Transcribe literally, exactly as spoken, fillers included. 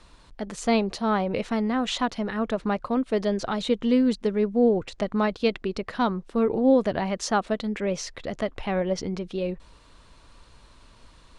At the same time, if I now shut him out of my confidence, I should lose the reward that might yet be to come for all that I had suffered and risked at that perilous interview.